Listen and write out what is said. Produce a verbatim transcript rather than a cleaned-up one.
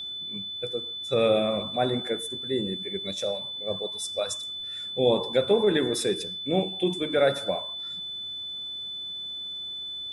это маленькое отступление перед началом работы с кластером. Вот. Готовы ли вы с этим? Ну, тут выбирать вам.